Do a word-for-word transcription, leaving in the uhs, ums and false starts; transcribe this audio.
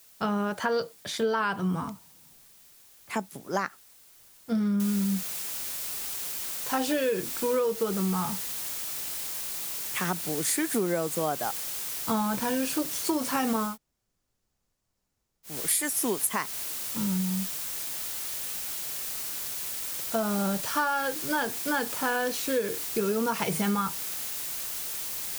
呃，它是辣的吗？它不辣。嗯，它是猪肉做的吗？它不是猪肉做的。嗯、呃，它是素素菜吗？不是素菜。嗯。呃，它那那它是有用的海鲜吗？